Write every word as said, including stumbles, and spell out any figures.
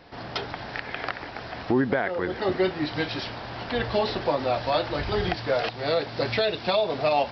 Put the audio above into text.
We'll be back oh, with. Look how good these bitches. Get a close up on that, bud. Like, look at these guys, man. I, I try to tell them how.